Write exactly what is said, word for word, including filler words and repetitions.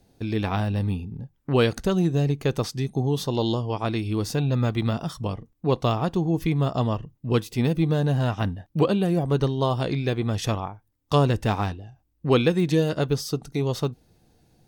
للعالمين، ويقتضي ذلك تصديقه صلى الله عليه وسلم بما أخبر، وطاعته فيما أمر، واجتناب ما نهى عنه، وألا يعبد الله إلا بما شرع. قال تعالى: والذي جاء بالصدق وصدق